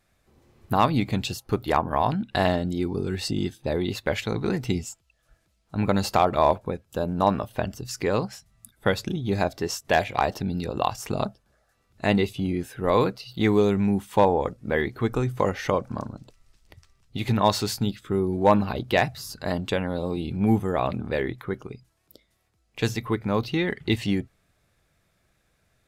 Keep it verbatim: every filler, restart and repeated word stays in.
Now you can just put the armor on and you will receive very special abilities. I'm gonna start off with the non-offensive skills. Firstly, you have this stash item in your last slot, and if you throw it, you will move forward very quickly for a short moment. You can also sneak through one high gaps and generally move around very quickly. Just a quick note here, if you